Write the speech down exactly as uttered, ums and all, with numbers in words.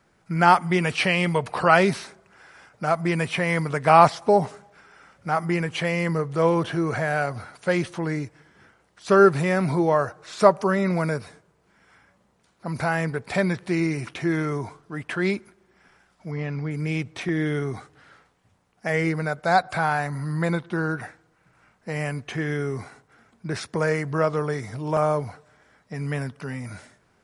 not being ashamed of Christ, not being ashamed of the gospel, not being ashamed of those who have faithfully served Him, who are suffering when it sometimes a tendency to retreat, when we need to, even at that time, minister and to display brotherly love in ministering.